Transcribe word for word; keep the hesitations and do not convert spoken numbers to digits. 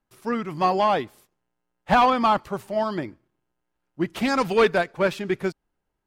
fruit of my life? How am I performing? We can't avoid that question because